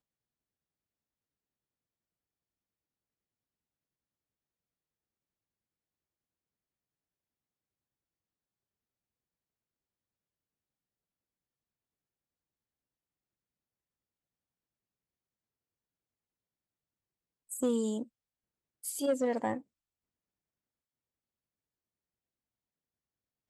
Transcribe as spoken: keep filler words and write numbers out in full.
Sí, sí es verdad.